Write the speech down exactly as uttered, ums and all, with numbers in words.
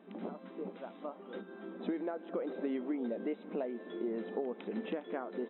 So we've now just got into the arena. This place is awesome. Check out this